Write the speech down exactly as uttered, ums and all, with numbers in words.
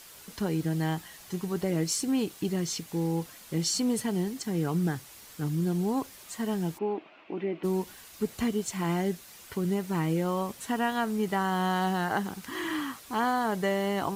일어나 누구보다 열심히 일하시고 열심히 사는 저희 엄마 너무너무 사랑하고 올해도 무탈이 잘 보내봐요. 사랑합니다. 아, 네.